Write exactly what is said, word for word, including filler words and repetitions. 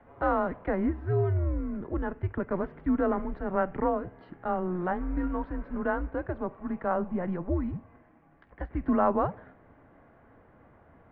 Uh, que és un, un article que va escriure la Montserrat Roig l'any mil nou-cents noranta, que es va publicar al diari Avui, que es titulava